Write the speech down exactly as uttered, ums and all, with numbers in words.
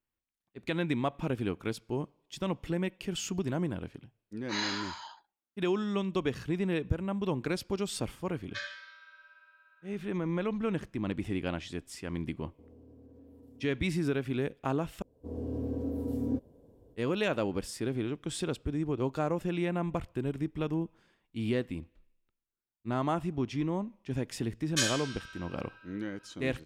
Έπιανε την μάπα ρε φίλε ο Κρέσπο και ήταν ο playmaker σου που την άμυνα ρε φίλε. Ναι, ναι, ναι. Φίλε, όλον το παιχνίδι παίρναν από τον Κρέσπο και ο Σαρφό ρε φίλε. Ε, φίλε, με μέλλον πλέον εκτίμαν επιθετικά να έχεις έτσι αμυντικό. Και επίσης ρε φίλε, αλλά θα... Εγώ λέγα τα από περσί ρε φίλε, και όποιος σειράς πει οτιδήποτε. Ο Καρό θέλει έναν παρτενέρ δίπλα του ηγέτη. Να μάθει που εκείνον και θα εξελιχθεί σε μεγάλον παίχτη ο Καρό. Ναι, έτσι.